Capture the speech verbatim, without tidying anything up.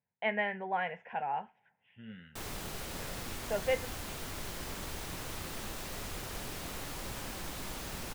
and then the line is cut off. Hmm. So if it's